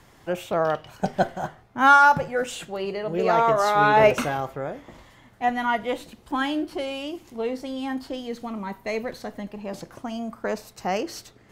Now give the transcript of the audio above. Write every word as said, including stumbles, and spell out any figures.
The syrup. Ah, but you're sweet. It'll we be like all right. We like it sweet in the South, right? And then I just, plain tea, Louisiana tea is one of my favorites. I think it has a clean, crisp taste.